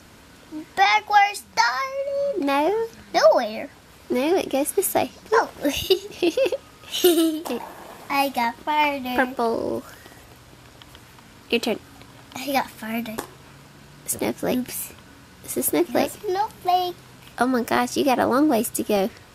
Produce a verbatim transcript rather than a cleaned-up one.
Back where it started? No. Nowhere. No, it goes this way. Oh. I got farther. Purple. Your turn. I got farther. Snowflake. Oops. It's a snowflake. Snowflake. Oh my gosh, you got a long ways to go.